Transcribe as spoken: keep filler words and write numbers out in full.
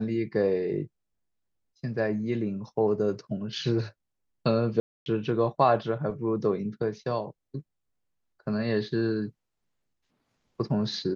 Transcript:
例给现在一零后的同事，嗯，表示这个画质还不如抖音特效，可能也是不同时